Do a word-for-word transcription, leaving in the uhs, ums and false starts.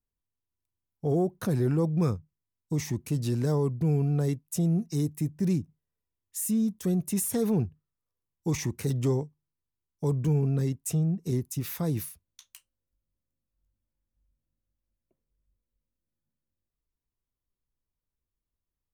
ọ̀kánkànlélọ́gbọ̀n oṣù kejìlá ọdún nineteen eighty-three sí twenty-seven oṣù kẹjọ ọdún nineteen eighty-five.